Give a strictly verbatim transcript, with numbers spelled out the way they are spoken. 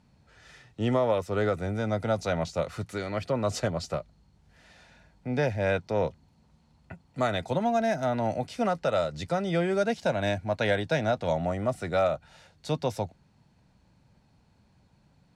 今はそれが全然なくなっちゃいました。普通の人になっちゃいました。でえっとまあね、子供がねあの大きくなったら時間に余裕ができたらねまたやりたいなとは思いますが、ちょっとそ